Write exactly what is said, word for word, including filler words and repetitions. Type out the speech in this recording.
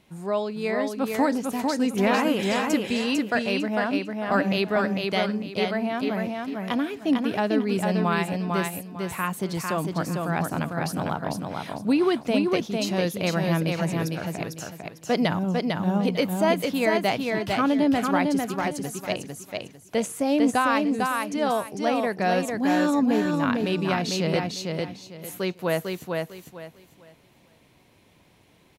Roll years Roll before years this before actually came right, yeah, to be to for be Abraham, for Abraham or Abram, or Abram, then Abraham. Abraham. Right. And I think and the I other think reason the why, reason why this, this passage is so important so for us on a personal level. personal level. We would think we would that he think chose that he Abraham because, Abraham because he was perfect. But no, no but no. no it, it no. says it here that he counted him as righteous because of his faith. The same guy who still later goes, well, maybe not. Maybe I should sleep with